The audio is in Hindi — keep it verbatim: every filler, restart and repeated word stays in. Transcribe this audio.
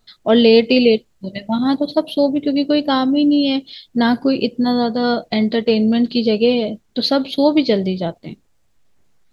और लेट ही लेट सोए, वहां तो सब सो भी, क्योंकि कोई काम ही नहीं है, ना कोई इतना ज्यादा एंटरटेनमेंट की जगह है, तो सब सो भी जल्दी जाते हैं।